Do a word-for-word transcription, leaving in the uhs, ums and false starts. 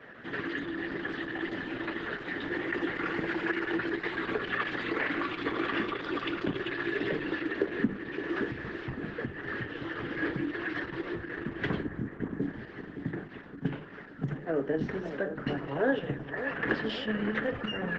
Oh, this is the crash. To show you the crash.